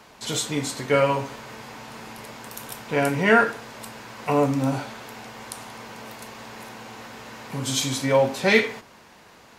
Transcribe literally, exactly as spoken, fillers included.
It just needs to go down here on the, we'll just use the old tape.